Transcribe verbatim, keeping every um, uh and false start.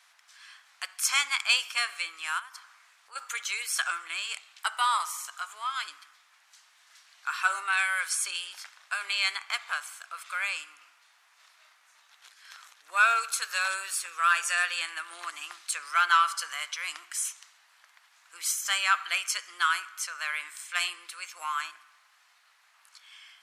A ten-acre vineyard would produce only a bath of wine, a homer of seed, only an epoth of grain. Woe to those who rise early in the morning to run after their drinks, who stay up late at night till they're inflamed with wine.